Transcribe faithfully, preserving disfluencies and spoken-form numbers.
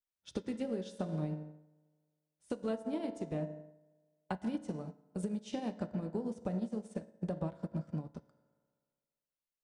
Что ты делаешь со мной? Соблазняю тебя, ответила, замечая, как мой голос понизился до бархатных ноток.